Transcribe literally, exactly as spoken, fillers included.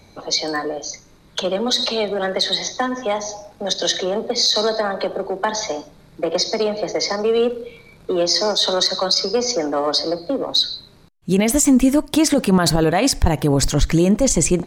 profesionales. Queremos que durante sus estancias nuestros clientes solo tengan que preocuparse de qué experiencias desean vivir y eso solo se consigue siendo selectivos. Y en este sentido, ¿qué es lo que más valoráis para que vuestros clientes se sientan